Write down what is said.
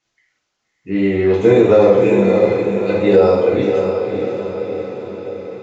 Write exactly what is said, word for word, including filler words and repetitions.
¿Y usted estaba leyendo al día revista?